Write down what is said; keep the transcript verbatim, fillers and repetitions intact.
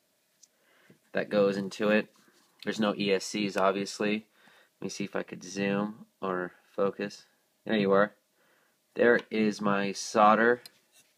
that goes into it. There's no E S Cs, obviously. Let me see if I could zoom or focus. There you are. There is my solder